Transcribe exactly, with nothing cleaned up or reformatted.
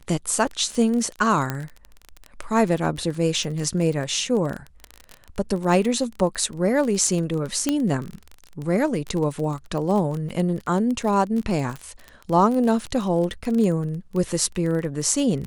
That such things are, private observation has made us sure, but the writers of books rarely seem to have seen them, rarely to have walked alone in an untrodden path long enough to hold commune with the spirit of the scene.